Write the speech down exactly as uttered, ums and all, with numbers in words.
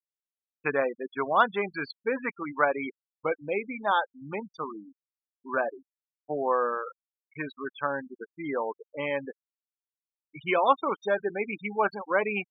today that Ja'Wuan James is physically ready, but maybe not mentally ready for his return to the field. And he also said that maybe he wasn't ready